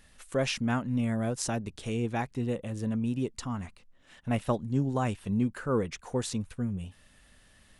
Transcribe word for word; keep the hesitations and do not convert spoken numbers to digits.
Fresh mountain air outside the cave acted as an immediate tonic, and I felt new life and new courage coursing through me.